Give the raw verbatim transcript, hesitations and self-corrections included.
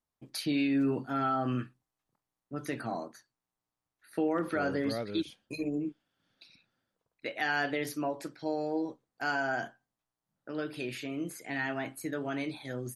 to um, what's it called? Four, Four Brothers. Brothers. Uh, there's multiple uh, locations, and I went to the one in Hills.